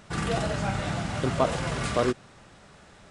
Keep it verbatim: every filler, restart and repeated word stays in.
tempat baru